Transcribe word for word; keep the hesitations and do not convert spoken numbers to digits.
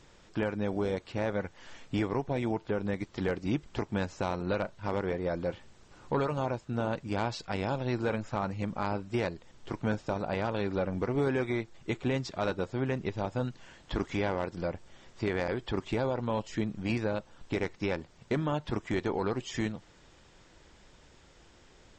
lerine we käber Ýewropa ýurtlaryna gitdiler diýip türkmenistanlylar habar berýärler. Olaryň arasynda ýaş aýal gyzlaryň sany hem az diýel. Türkmenistan aýal gyzlaryň bir bölegi eklenç aladasy bilen esasen Türkiýe bardylar. Sebäbi Türkiýe barmak üçin wiza gerek diýel. Emma Türkiýede olar üçin